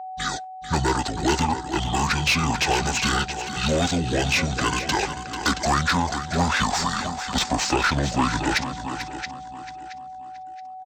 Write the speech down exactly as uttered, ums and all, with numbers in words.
No matter the weather, emergency, or time of day, you're the ones who get it done. At Grainger, we're here for you with professional grade industrial.